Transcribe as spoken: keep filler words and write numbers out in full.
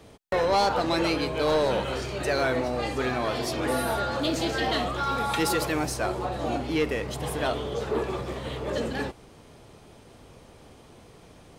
今日は玉ねぎとじゃがいもをブルノワーズしました。練習してたんですか？練習してました。家でひたすら